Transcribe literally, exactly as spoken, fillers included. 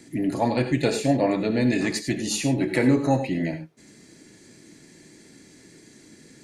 une grande réputation dans le domaine des expéditions de canot-camping.